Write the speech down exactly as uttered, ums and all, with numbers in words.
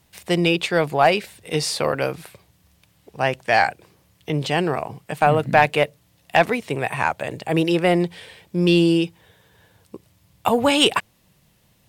the nature of life is sort of like that in general. If I mm-hmm. look back at everything that happened, I mean, even me, oh, wait,